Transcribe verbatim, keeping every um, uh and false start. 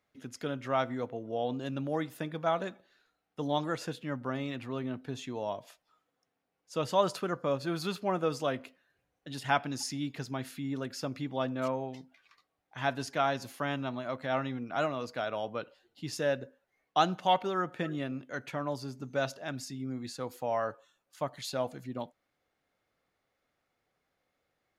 that's going to drive you up a wall. And the more you think about it, the longer it sits in your brain, it's really going to piss you off. So I saw this Twitter post. It was just one of those, like, I just happened to see because my feed, like some people I know have this guy as a friend. And I'm like, okay, I don't even, I don't know this guy at all. But he said, unpopular opinion, Eternals is the best M C U movie so far. Fuck yourself if you don't.